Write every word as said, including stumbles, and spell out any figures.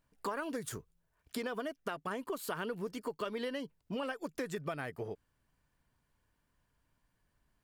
कराउँदैछु किनभने तपाईँको सहानुभूतिको कमीले नै मलाई उत्तेजित बनाएको हो।